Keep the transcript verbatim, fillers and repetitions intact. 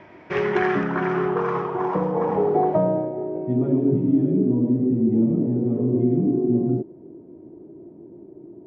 In my opinion, Lord is India and the